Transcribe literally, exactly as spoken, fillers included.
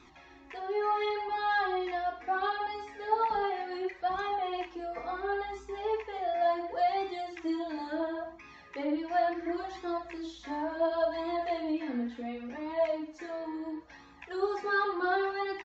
Though you ain't mine, I promise the way we find make you honestly feel like we're just in love. Baby, when push comes to shove, and baby, I'm a train wreck too. Lose my mind when it's